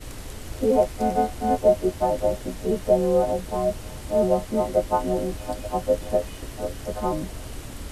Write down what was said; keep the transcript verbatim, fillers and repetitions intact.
We have previously identified that his general advice and was not the partner in charge of the church was to come.